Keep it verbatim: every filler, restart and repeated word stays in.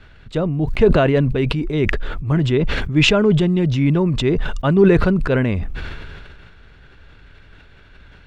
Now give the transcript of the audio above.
च्या मुख्य कार्यांपैकी एक म्हणजे विषाणूजन्य जीनोमचे अनुलेखन करणे.